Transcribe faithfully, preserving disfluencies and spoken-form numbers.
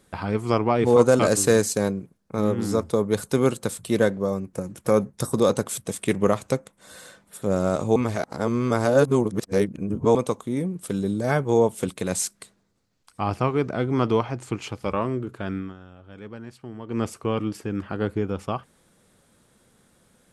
هيفضل بقى هو ده يفكر. الأساس يعني. اه امم. بالظبط، هو بيختبر تفكيرك بقى، وانت بتقعد تاخد وقتك في التفكير براحتك. فهو مه... أما هادو بيبقى تقييم في اللي اللاعب هو في الكلاسيك. اعتقد اجمد واحد في الشطرنج كان آه، غالبا اسمه ماجنس كارلسن، حاجة كده صح؟